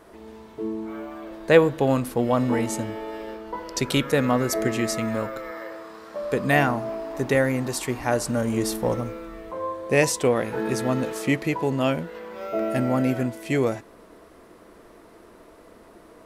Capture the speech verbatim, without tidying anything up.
They were born for one reason, to keep their mothers producing milk. But now, the dairy industry has no use for them. Their story is one that few people know, and one even fewer